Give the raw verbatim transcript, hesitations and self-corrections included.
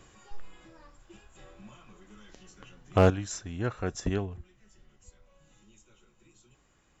алиса я хотела